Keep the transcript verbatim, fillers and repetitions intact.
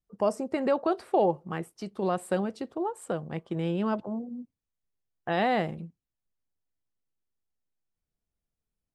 Eu posso entender o quanto for, mas titulação é titulação. É que nem uma, um. É,